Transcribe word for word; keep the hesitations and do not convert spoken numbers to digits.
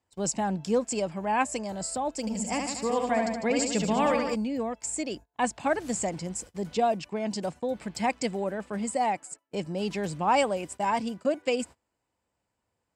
was found guilty of harassing and assaulting his ex-girlfriend Grace Jabbari in New York City. As part of the sentence, the judge granted a full protective order for his ex. If Majors violates that, he could face